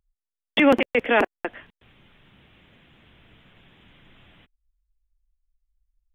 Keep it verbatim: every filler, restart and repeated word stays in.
Život je kratak.